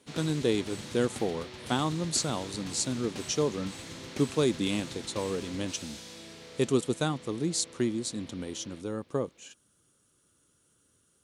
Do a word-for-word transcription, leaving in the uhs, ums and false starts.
Jonathan and David, therefore, found themselves in the center of the children who played the antics already mentioned. It was without the least previous intimation of their approach.